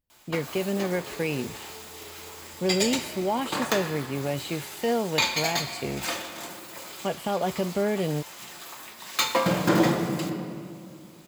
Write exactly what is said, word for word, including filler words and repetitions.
You're given a reprieve. Relief washes over you as you fill with gratitude. What felt like a burden